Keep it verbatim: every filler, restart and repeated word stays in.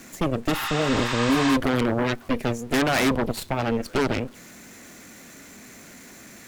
see that this one is really going to work because they're not able to spawn in this building.